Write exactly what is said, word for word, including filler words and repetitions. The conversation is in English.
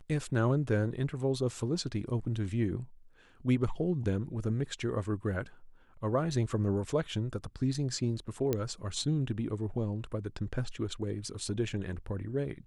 If now and then intervals of felicity open to view, we behold them with a mixture of regret, arising from the reflection that the pleasing scenes before us are soon to be overwhelmed by the tempestuous waves of sedition and party rage.